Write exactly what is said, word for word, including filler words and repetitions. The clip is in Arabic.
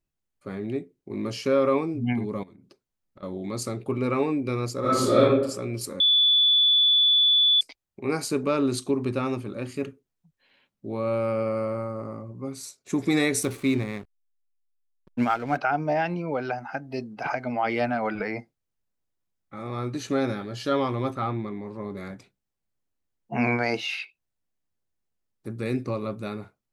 فاهمني؟ ونمشيها راوند مم. وراوند، او مثلا كل راوند انا اسالك سؤال وانت تسالني سؤال، ونحسب بقى السكور بتاعنا في الاخر، وبس شوف مين هيكسب فينا يعني. معلومات عامة يعني، ولا هنحدد حاجة معينة ولا ايه؟ انا ما عنديش مانع، مشيها معلومات عامة المرة دي عادي. ماشي. تبدأ انت ولا ابدأ انا؟